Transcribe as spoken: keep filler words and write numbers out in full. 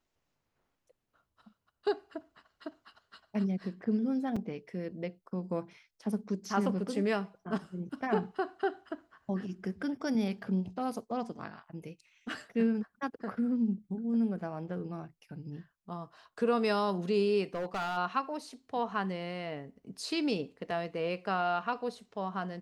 아니야, 그 금 손상돼. 그, 내, 그거 자석 붙이는 자석 거 끈, 붙이면 안 되니까, 거기 그 끈끈이에 금 떨어져, 떨어져 나가. 안 돼. 금, 하나도 금 모으는 거 나 완전 응원할게, 언니. 어, 그러면 우리 너가 하고 싶어 하는 취미, 그다음에 내가 하고 싶어 하는